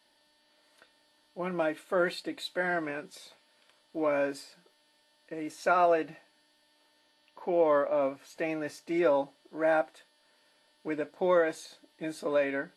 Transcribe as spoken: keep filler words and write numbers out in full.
One of my first experiments was a solid core of stainless steel wrapped with a porous insulator